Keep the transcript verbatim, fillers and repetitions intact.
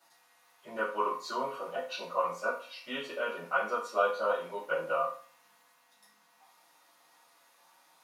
In der Produktion von Action Concept spielte er den Einsatzleiter Ingo Bender.